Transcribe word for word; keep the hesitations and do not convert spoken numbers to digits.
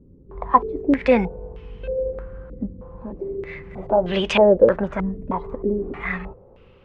I've just moved in. It's probably terrible of me to ask that at the blue. Um,